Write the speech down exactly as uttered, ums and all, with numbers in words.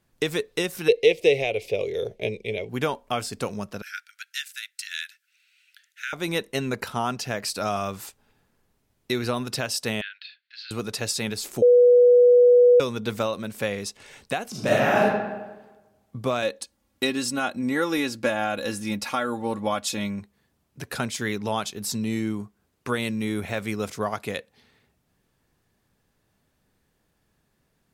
If it if the, if they had a failure, and you know we don't obviously don't want that to happen, but if they did, having it in the context of it was on the test stand, this is what the test stand is for, in the development phase, that's bad, but it is not nearly as bad as the entire world watching the country launch its new, brand new heavy lift rocket